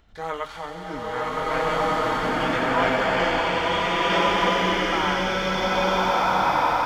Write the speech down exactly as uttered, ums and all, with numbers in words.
การละครั้งหนึ่ง